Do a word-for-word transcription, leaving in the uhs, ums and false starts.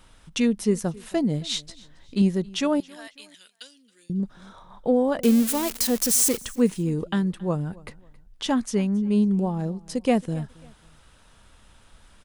duties are finished, either join her in her own room or invite her to sit with you and work, chatting meanwhile together.